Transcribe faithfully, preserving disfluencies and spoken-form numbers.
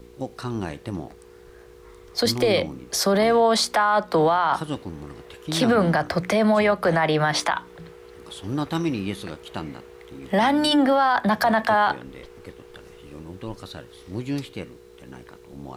を考えても、そしてそれをした後は気分がとても良くなりました。そんなためにイエスが来たんだっていう。ランニングはなかなか